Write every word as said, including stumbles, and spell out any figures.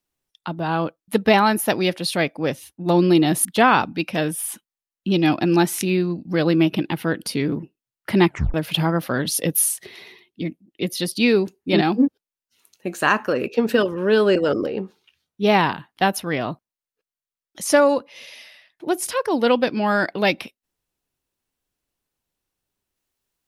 about the balance that we have to strike with loneliness job, because, you know, unless you really make an effort to connect with other photographers, it's you're it's just you, you know. Mm-hmm. Exactly. It can feel really lonely. Yeah, that's real. So let's talk a little bit more, like,